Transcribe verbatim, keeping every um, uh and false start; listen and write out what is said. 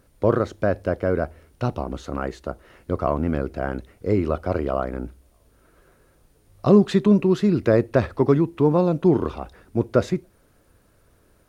Porras päättää käydä tapaamassa naista, joka on nimeltään Eila Karjalainen. Aluksi tuntuu siltä, että koko juttu on vallan turha, mutta sitten